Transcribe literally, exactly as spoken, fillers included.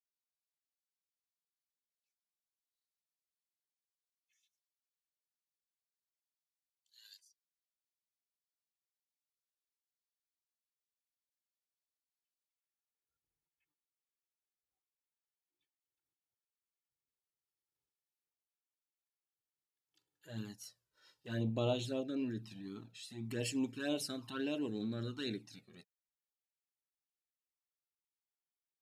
Evet. Evet. Yani barajlardan üretiliyor. İşte gerçi nükleer santraller var. Onlarda da elektrik üretiyor.